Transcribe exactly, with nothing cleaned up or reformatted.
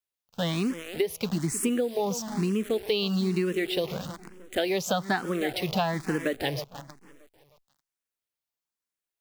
Thing. This could be the single most meaningful thing you do with your children. Tell yourself that when you're too tired for the bedtime story.